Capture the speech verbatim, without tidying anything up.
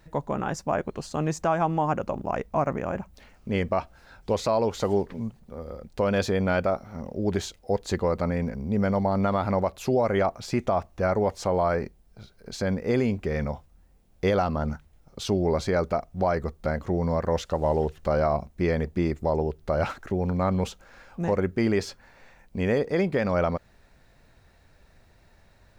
kokonaisvaikutus on, niin sitä on ihan mahdoton vai arvioida. Niinpä. Tuossa alussa, kun toin esiin näitä uutisotsikoita, niin nimenomaan nämähän ovat suoria sitaatteja ruotsalaisen elinkeinoelämän suulla sieltä vaikuttaen. Kruunu on roskavaluutta ja pieni piip-valuutta ja kruunun annus horribilis. Niin elinkeinoelämä